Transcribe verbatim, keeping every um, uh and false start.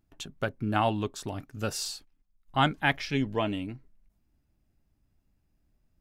but now looks like this. I'm actually running